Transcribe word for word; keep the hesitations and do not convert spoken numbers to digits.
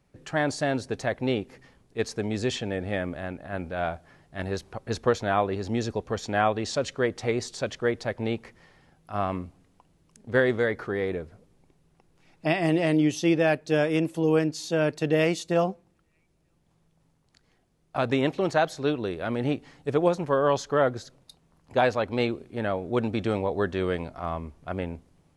transcends the technique. It's the musician in him and, and, uh, and his, his personality, his musical personality, such great taste, such great technique, um, very, very creative. And, and you see that uh, influence uh, today still? Uh, the influence, absolutely. I mean, he, if it wasn't for Earl Scruggs, guys like me, you know, wouldn't be doing what we're doing. Um, I mean,